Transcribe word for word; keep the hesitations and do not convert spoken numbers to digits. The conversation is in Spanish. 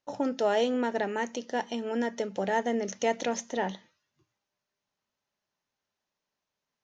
junto a Emma Gramatica en una temporada en el Teatro Astral.